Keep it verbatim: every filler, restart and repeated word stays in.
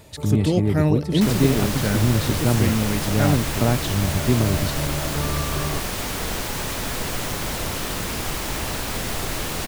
control panel in the data